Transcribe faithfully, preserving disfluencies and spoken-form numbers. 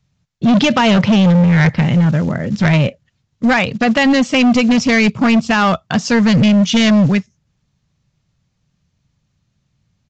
you get by okay in America, in other words, right? Right. But then the same dignitary points out a servant named Jim with